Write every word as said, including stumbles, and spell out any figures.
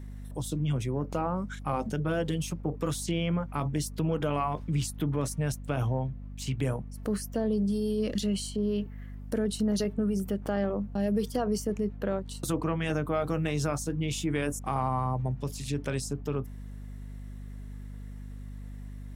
osobního života a tebe, Denčo, poprosím, abys tomu dala výstup vlastně z tvého příběhu. Spousta lidí řeší, proč neřeknu víc detailů. A já bych chtěla vysvětlit, proč. Soukromí je taková jako nejzásadnější věc a mám pocit, že tady se to